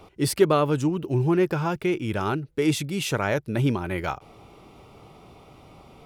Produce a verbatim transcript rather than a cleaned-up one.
اس کے باوجود انہوں نے کہا کہ ایران پیشگی شرائط نہیں مانے گا۔